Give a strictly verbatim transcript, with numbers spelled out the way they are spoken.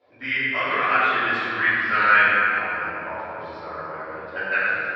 The other option is to redesign, oh man, golf courses are everywhere, but that, that's a